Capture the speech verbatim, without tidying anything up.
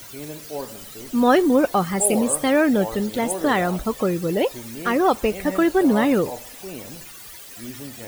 মই মোৰ অহা সেমিষ্টাৰৰ নতুন ক্লাছটো আৰম্ভ কৰিবলৈ আৰু অপেক্ষা কৰিব নোৱাৰো।